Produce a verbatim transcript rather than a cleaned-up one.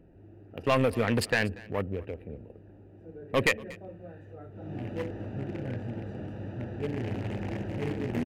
as long as you understand what we are talking about. Okay.